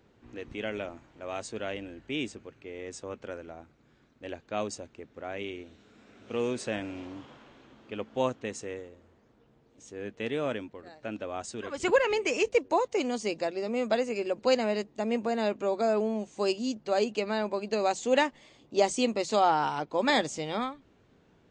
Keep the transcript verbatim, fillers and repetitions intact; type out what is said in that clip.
de tirar la, la basura ahí en el piso, porque es otra de, la, de las causas que por ahí producen que los postes se, se deterioren por claro. tanta basura. No, seguramente este poste, no sé, Carlito, a mí me parece que lo pueden haber, también pueden haber provocado algún fueguito ahí, quemar un poquito de basura y así empezó a comerse, ¿no?